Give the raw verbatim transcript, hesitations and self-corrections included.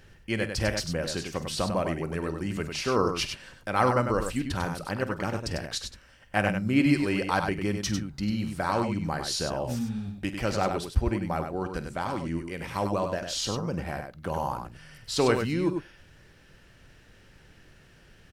in a text message from somebody when they were leaving church. And I remember a few times I never got a text. And immediately I began to devalue myself because I was putting my worth and value in how well that sermon had gone. So if you